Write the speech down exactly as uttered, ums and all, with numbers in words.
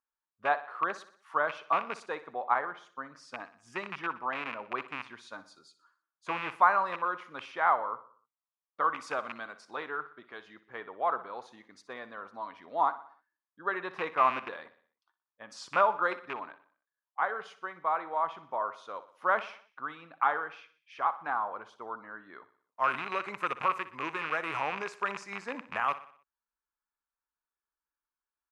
That crisp, fresh, unmistakable Irish Spring scent zings your brain and awakens your senses. So when you finally emerge from the shower, thirty-seven minutes later, because you pay the water bill so you can stay in there as long as you want, you're ready to take on the day. And smell great doing it. Irish Spring Body Wash and Bar Soap. Fresh, green, Irish. Shop now at a store near you. Are you looking for the perfect move-in ready home this spring season? Now